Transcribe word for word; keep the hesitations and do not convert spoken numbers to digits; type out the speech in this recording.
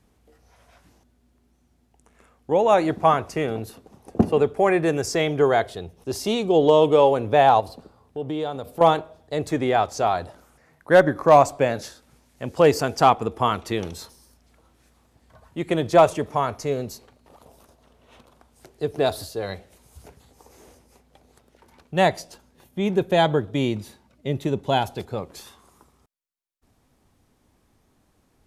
Roll out your pontoons so they're pointed in the same direction. The Sea Eagle logo and valves will be on the front and to the outside. Grab your cross bench and place on top of the pontoons. You can adjust your pontoons if necessary. Next, feed the fabric beads into the plastic hooks.